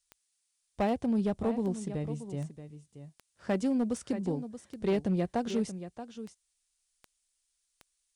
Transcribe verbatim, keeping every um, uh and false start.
Поэтому я пробовал, Поэтому себя, я пробовал везде. себя везде. Ходил на баскетбол, Ходил на баскетбол. При этом я также... При этом я также...